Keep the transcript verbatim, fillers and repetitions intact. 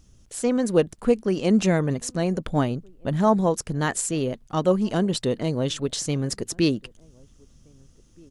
Siemens would quickly in German explain the point, but Helmholtz could not see it, although he understood English, which Siemens could speak.